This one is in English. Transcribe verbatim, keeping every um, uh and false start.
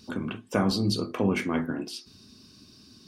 welcomed thousands of Polish migrants.